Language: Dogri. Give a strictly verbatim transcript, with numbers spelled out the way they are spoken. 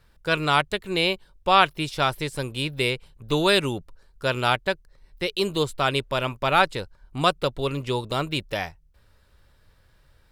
कर्नाटक ने भारती शास्त्री संगीत दे दोऐ रूप, कर्नाटक ते हिंदुस्तानी परंपरा च म्हत्तवपूर्ण जोगदान दित्ता ऐ।